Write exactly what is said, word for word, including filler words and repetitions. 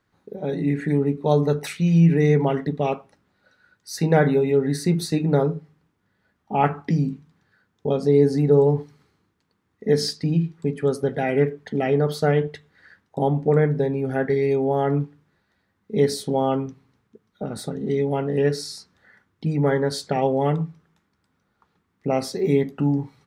Uh, if you recall the three-ray multipath scenario, your received signal R T was A zero S T, which was the direct line of sight component. Then you had A one S one, uh, sorry, A one S T minus tau one plus A two